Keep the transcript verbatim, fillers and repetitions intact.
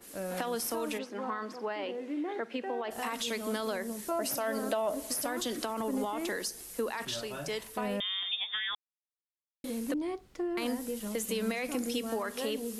fellow soldiers in harm's way, or people like Patrick Miller or Sergeant, Don Sergeant Donald Walters, who actually did fight. The point is the American people are capable